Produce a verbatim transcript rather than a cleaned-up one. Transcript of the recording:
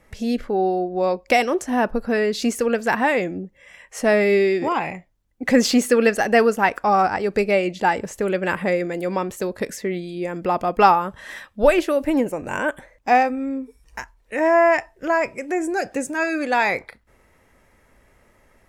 people were getting onto her because she still lives at home. So why? Because she still lives at, there was like, oh, at your big age, like you're still living at home and your mum still cooks for you and blah blah blah. What is your opinions on that? Um, uh, like there's no, there's no like,